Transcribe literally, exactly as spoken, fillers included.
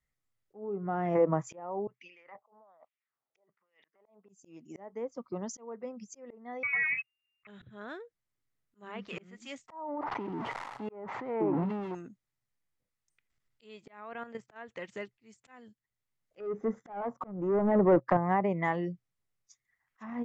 Uy, mae, demasiado útil. Era como el poder de la invisibilidad de eso, que uno se vuelve invisible y nadie. Ajá. Mae, que ese Ujú. sí está útil. Y ese, y, y ya ahora dónde estaba el tercer cristal. ese estaba escondido en el volcán Arenal. Ay,